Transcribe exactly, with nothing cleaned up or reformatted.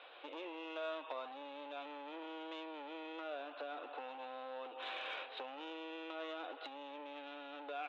إلا قليلا مما تأكلون ثم يأتي من بعد